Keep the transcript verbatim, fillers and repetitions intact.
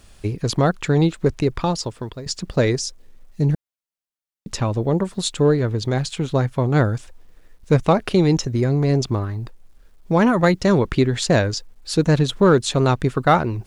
As Mark journeyed with the apostle from place to place and heard him tell the wonderful story of his master's life on earth, the thought came into the young man's mind, why not write down what Peter says, so that his words shall not be forgotten?